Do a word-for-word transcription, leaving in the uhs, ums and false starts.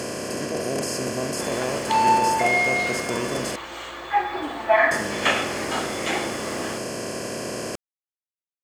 Über uns im Hamsterrad wie das Startup des Berichts.